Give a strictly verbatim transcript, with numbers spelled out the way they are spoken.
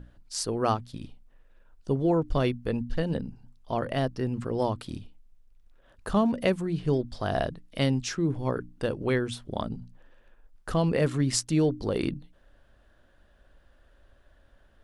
Soraki. The war-pipe and pennon are at Inverlochie. Come every hill-plaid and true heart that wears one. Come every steel blade